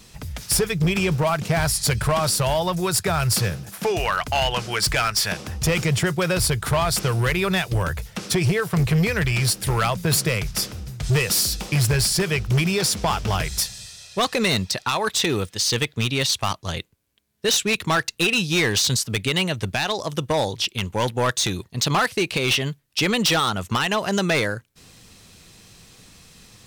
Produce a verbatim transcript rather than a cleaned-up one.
Civic Media broadcasts across all of Wisconsin for all of Wisconsin. Take a trip with us across the radio network to hear from communities throughout the state. This is the Civic Media Spotlight. Welcome in to Hour two of the Civic Media Spotlight. This week marked eighty years since the beginning of the Battle of the Bulge in World War Two. And to mark the occasion, Jim and John of Mino and the Mayor